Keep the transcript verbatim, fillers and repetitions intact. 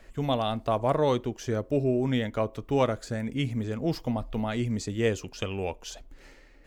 Jumala antaa varoituksia ja puhuu unien kautta tuodakseen ihmisen, uskomattoman ihmisen Jeesuksen luokse.